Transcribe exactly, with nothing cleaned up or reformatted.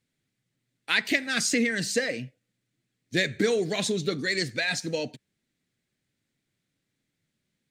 I cannot sit here and say that Bill Russell's the greatest basketball player.